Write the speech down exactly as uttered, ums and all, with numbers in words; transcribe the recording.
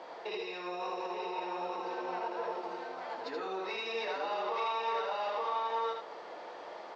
যদি